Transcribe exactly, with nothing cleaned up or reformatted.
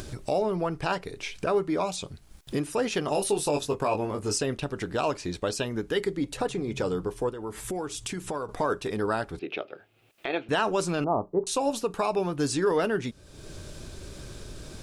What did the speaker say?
all in one package. That would be awesome. Inflation also solves the problem of the same temperature galaxies by saying that they could be touching each other before they were forced too far apart to interact with each other. And if that wasn't enough, it solves the problem of the zero energy